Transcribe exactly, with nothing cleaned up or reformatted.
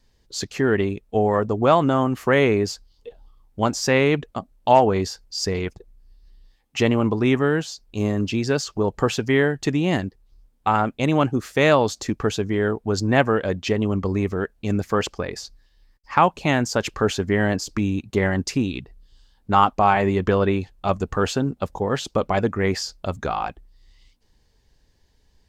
security, or the well-known phrase, once saved, always saved. Genuine believers in Jesus will persevere to the end. Um, anyone who fails to persevere was never a genuine believer in the first place. How can such perseverance be guaranteed? Not by the ability of the person, of course, but by the grace of God.